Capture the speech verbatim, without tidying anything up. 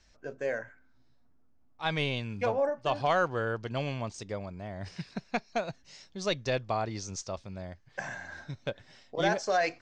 up there? I mean, the, the harbor, but no one wants to go in there. There's like dead bodies and stuff in there. Well, you, that's like